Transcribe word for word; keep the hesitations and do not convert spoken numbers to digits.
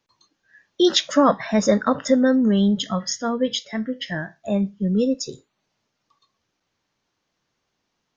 Each crop has an optimum range of storage temperature and humidity.